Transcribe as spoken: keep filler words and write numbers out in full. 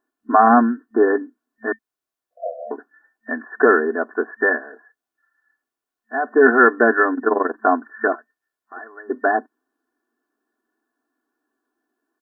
Mom did as told and scurried up the stairs. After her bedroom door thumped shut, I lay back